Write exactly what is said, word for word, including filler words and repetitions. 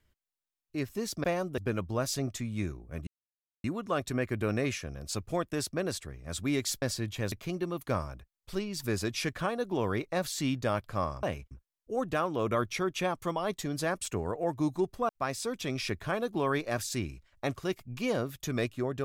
If this band has been a blessing to you and you would like to make a donation and support this ministry as we message as a kingdom of God, please visit Shekinah Glory F C dot com or download our church app from iTunes App Store or Google Play by searching Shekinah Glory F C and click Give to make your donation.